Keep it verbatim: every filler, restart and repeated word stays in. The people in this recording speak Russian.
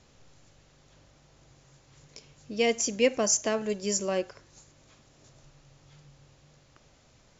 я тебе поставлю дизлайк